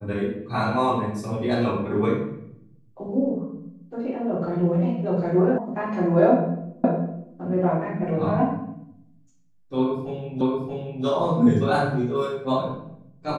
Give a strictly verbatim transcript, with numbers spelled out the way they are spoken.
Đấy khá ngon này, xong rồi đi ăn lẩu cá đuối. Ồ, tôi thích ăn lẩu cá đuối này. Lẩu cá đuối, bạn ăn cá đuối không? Mọi người bảo ăn cá đuối ngon Ờ, lắm. tôi không tôi không rõ người tôi ăn thì tôi gọi các